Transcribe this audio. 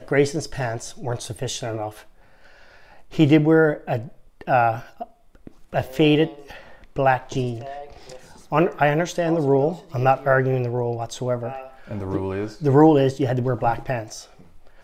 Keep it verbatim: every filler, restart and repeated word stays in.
Grayson's pants weren't sufficient enough. He did wear a, uh, a faded black jean. On, I understand the rule. I'm not arguing the rule whatsoever. And the rule is? The rule is you had to wear black pants.